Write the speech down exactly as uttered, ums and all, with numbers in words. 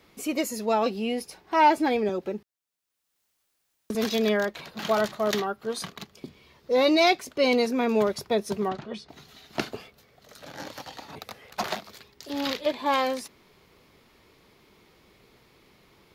See, this is well used. Ah, it's not even open. These are generic watercolor markers. The next bin is my more expensive markers. And it has